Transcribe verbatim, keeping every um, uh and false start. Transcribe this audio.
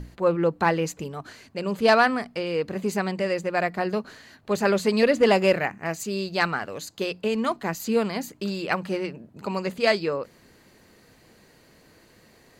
pueblo palestino. Denunciaban eh, precisamente desde Baracaldo pues a los señores de la guerra, así llamados, que en ocasiones, y aunque, como decía yo,